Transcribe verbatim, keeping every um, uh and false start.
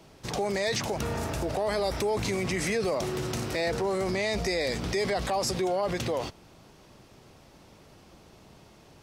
Com o médico, o qual relatou que o indivíduo é, provavelmente teve a causa do óbito